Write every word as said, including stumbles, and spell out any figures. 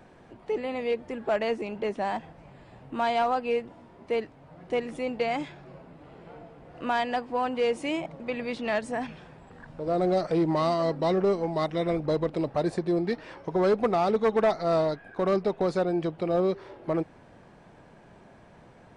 తెలియని వ్యక్తులు పడేసి ఉంటే సార్ మా అవ్వకి తెల్ తెలిసింటే మా అన్నకు ఫోన్ చేసి పిలిపించినారు సార్. ప్రధానంగా ఈ మా బాలుడు మాట్లాడడానికి భయపడుతున్న పరిస్థితి ఉంది. ఒకవైపు నాలుక కూడా కొడవలతో కోసారని చెప్తున్నారు. మనం